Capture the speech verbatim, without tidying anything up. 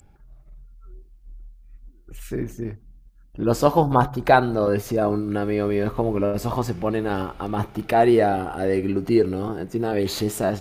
Sí, sí. Los ojos masticando, decía un amigo mío. Es como que los ojos se ponen a, a masticar y a, a deglutir, ¿no? Tiene una belleza